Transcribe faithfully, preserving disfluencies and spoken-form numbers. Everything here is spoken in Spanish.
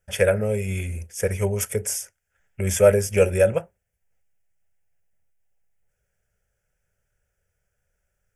Cherano y Sergio Busquets, Luis Suárez, Jordi Alba.